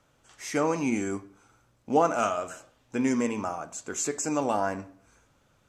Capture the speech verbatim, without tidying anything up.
showing you one of the new mini mods. There's six in the line.